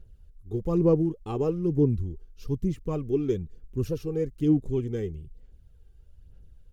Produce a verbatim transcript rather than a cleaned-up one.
গোপালবাবুর আবাল্য বন্ধু সতীশ পাল বললেন, প্রশাসনের কেউ খোঁজ নেয়নি।